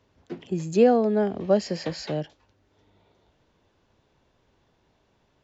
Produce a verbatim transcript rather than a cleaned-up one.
сделано в ссср